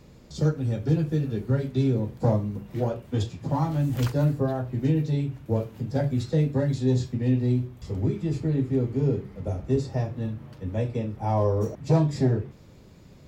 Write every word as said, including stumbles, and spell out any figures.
Certainly have benefited a great deal from what Mister Twyman has done for our community, what Kentucky State brings to this community. So we just really feel good about this happening and making our juncture